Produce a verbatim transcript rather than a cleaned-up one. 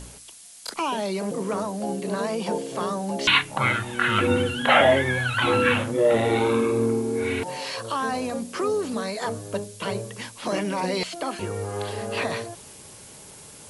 I am ground and I have found I improve my appetite when I stuff you.